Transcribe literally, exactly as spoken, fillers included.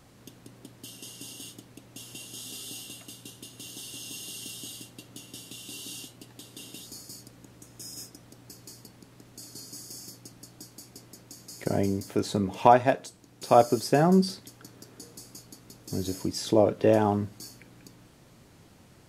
Going for some hi-hat type of sounds, whereas if we slow it down,